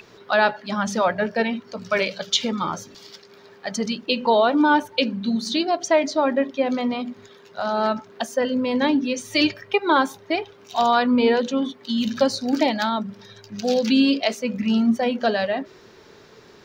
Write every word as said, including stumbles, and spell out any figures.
और आप यहाँ से ऑर्डर करें तो बड़े अच्छे मास्क। अच्छा जी, एक और मास्क एक दूसरी वेबसाइट से ऑर्डर किया मैंने। आ, असल में ना ये सिल्क के मास्क थे और मेरा जो ईद का सूट है ना वो भी ऐसे ग्रीन सा ही कलर है,